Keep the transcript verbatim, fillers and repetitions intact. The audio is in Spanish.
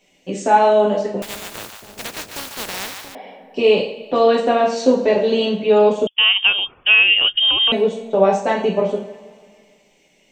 no sé cómo, que todo estaba súper limpio, su- me gustó bastante y por su